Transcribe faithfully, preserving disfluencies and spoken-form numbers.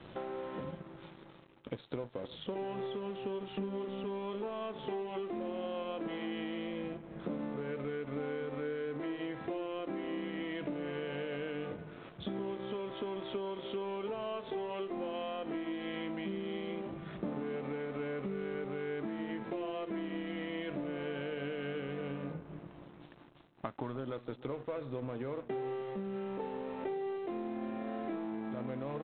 Estrofa sol, sol, sol, sol, sol, la, sol, fa, mi, re, re, re, re, mi, fa, mi, re, sol, sol, sol, sol, sol, la, sol, fa, mi, mi, re, re, re, re, re, mi, fa, mi, re. Acorde las estrofas, do mayor, la menor,